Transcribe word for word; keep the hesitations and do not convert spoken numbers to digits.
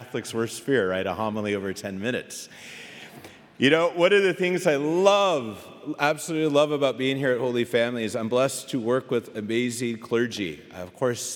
Catholic's worst fear, right? A homily over ten minutes. You know, one of the things I love, absolutely love about being here at Holy Family is I'm blessed to work with amazing clergy. Of course,